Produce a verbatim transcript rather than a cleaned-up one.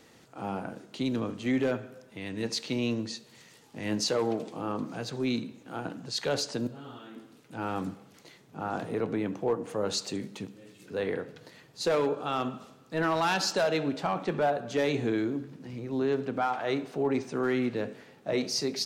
uh, kingdom of Judah and its kings. And so um, as we uh, discuss tonight, um, uh, it'll be important for us to, to measure there. So um, in our last study, we talked about Jehu. He lived about eight forty-three to eight sixteen.